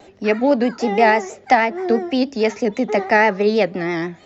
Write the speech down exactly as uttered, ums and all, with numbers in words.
Я буду тебя стать тупить, если ты такая вредная.